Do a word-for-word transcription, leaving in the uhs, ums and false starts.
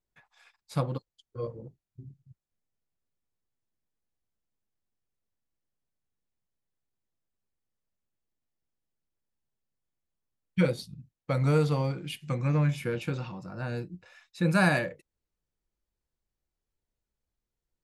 差不多就确实，本科的时候本科东西学确实好杂，但是现在